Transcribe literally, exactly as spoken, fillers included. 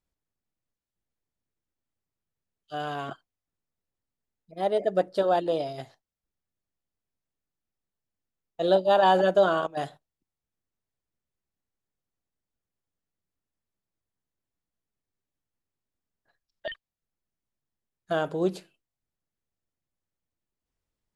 हाँ यार, ये तो बच्चों वाले हैं। हेलो का राजा तो आम है। हाँ पूछ।